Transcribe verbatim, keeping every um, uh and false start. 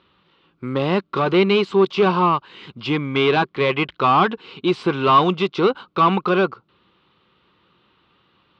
मैं कदें नहीं सोचेआ हा जे मेरा क्रेडिट कार्ड इस लाउंज च कम्म करग।